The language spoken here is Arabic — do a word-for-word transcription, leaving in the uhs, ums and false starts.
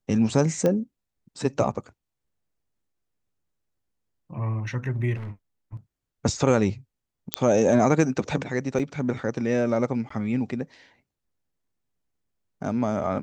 المسلسل ستة اعتقد. اه شكله كبير. بس اتفرج عليه. اتفرج... يعني اعتقد انت بتحب الحاجات دي، طيب بتحب الحاجات اللي هي لها علاقه بالمحامين وكده. اما